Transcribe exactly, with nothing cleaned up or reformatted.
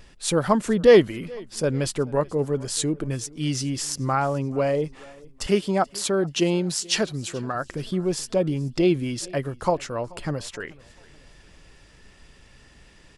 "Sir Humphrey Davy," said Mister Brooke over the soup in his easy, smiling way, taking up Sir James Chetham's remark that he was studying Davy's agricultural chemistry.